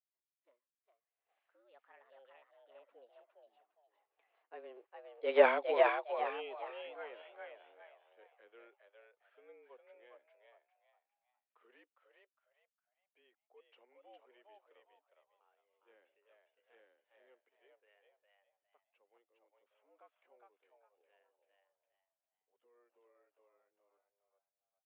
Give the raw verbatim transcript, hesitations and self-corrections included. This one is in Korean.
얘기하고 얘기하고 애들 애들 쓰는 것 중에 그립 그립이 있고 전부 그립이 있더라고. 예, 예, 색연필이 딱 접으니까 좀 삼각형으로 돼 있고 오돌돌돌돌